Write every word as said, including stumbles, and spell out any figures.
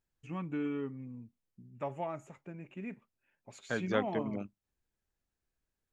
besoin de, d'avoir un certain équilibre. Parce que sinon, euh, Exactement.